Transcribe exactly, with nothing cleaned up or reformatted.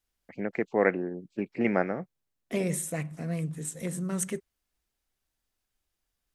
Imagino que por el, el clima, ¿no? Exactamente, es, es más que